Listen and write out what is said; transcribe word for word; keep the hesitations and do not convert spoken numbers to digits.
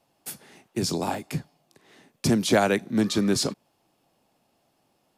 is like. Tim Chaddick mentioned this